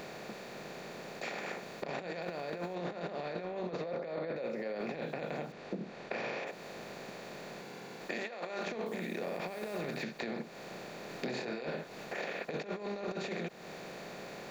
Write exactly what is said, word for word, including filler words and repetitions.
Yani ailem, ol ailem olmasa var kavga ederdik herhalde. Ya ben çok haylaz bir tiptim lisede. E tabi onlar da çekilip